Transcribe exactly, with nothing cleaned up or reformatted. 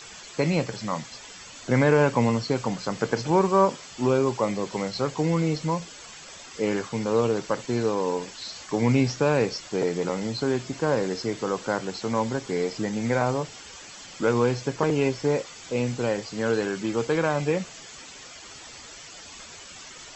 tenía tres nombres. Primero era conocido como San Petersburgo, luego cuando comenzó el comunismo, el fundador del Partido Comunista este, de la Unión Soviética eh, decide colocarle su nombre, que es Leningrado. Luego este fallece, entra el señor del bigote grande,